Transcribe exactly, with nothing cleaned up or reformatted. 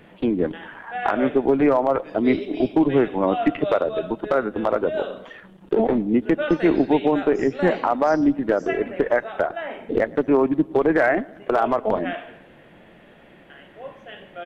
Single. আমি তো বলি আমার আমি উপর হয়ে আমার পিঠে পাড়া যায়, বুকে পাড়া যেতে মারা যাবো। তো নিচের থেকে উপর পর্যন্ত এসে আবার নিচে যাবে, এটা একটা একটা ও যদি পড়ে যায় তাহলে আমার পয়েন্ট।